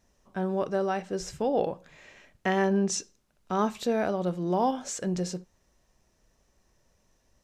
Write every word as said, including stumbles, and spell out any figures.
and what their life is for. And after a lot of loss and disappointment,